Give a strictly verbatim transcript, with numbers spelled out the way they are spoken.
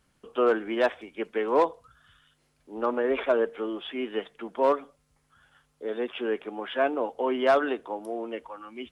Todo el viraje que pegó no me deja de producir estupor el hecho de que Moyano hoy hable como un economista